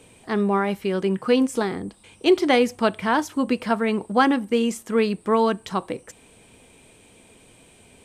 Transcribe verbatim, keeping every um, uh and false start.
and Moray Field in Queensland. In today's podcast, we'll be covering one of these three broad topics.